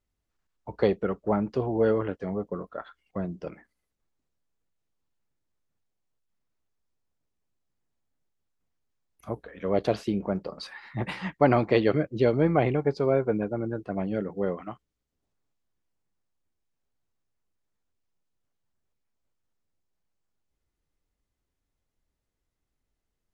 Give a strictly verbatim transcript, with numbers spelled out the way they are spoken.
Ok, pero ¿cuántos huevos le tengo que colocar? Cuéntame. Ok, le voy a echar cinco entonces. Bueno, aunque yo me, yo me imagino que eso va a depender también del tamaño de los huevos, ¿no?